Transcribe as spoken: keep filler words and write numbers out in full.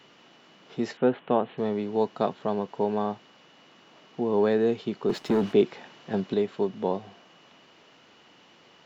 His first thoughts when we woke up from a coma were whether he could still bake and play football.